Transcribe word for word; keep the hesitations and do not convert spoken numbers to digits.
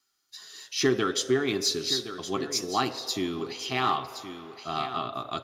share their experiences of what it's like to have uh, a, a